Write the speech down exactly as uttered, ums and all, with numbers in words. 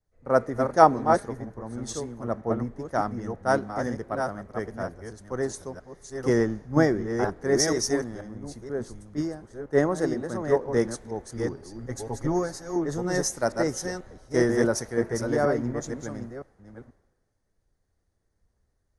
Ratificamos nuestro compromiso con la política ambiental en el departamento de Caldas. Es por esto que del nueve al trece de junio en el municipio de Suspía tenemos el encuentro de Expo Clubes. Expo Clubes es una estrategia que desde la Secretaría venimos implementando